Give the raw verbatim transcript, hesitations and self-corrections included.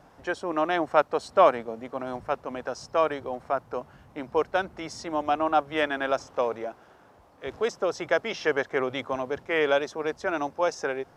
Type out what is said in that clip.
Gesù non è un fatto storico, dicono che è un fatto metastorico, un fatto importantissimo, ma non avviene nella storia. E questo si capisce perché lo dicono, perché la risurrezione non può essere